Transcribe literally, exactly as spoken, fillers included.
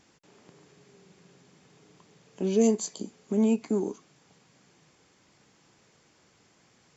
женский маникюр